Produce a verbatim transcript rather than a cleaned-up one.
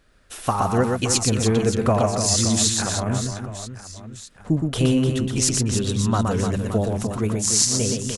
father of Iskander the god Zeus Ammon, who came to Iskander's mother in the form of a great snake